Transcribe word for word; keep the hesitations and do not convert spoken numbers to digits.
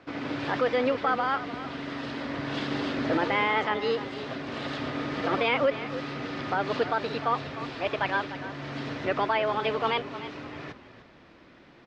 Takutnya New Faber. Ce matin, samedi, trente et un août. Pas beaucoup de participants, mais c'est pas grave. Le combat est au rendez-vous quand même.